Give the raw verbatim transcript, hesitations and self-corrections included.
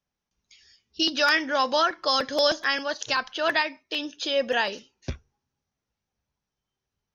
He joined Robert Curthose and was captured at Tinchebrai.